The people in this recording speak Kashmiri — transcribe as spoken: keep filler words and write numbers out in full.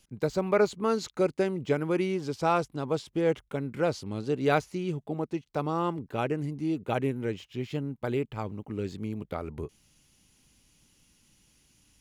دسمبرس منٛز کٔر تٔمۍ جنوری زٕساس نوَس پٮ۪ٹھ کنڑرَس منٛز ریاستی حکومتٕچ تمام گاڑٮ۪ن ہٕنٛدِ گاڑٮ۪ن رجسٹریشن پلیٹ ہاونُک لٲزمی مُطالبہٕ۔